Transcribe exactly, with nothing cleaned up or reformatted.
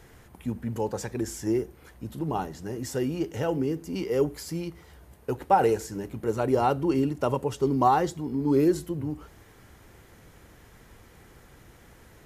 que o P I B voltasse a crescer e tudo mais, né? Isso aí realmente é o que se é o que parece, né? Que o empresariado ele estava apostando mais no, no êxito do